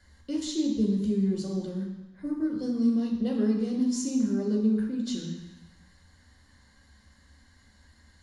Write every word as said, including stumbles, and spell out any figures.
If she had been a few years older, Herbert Linley might never again have seen her a living creature.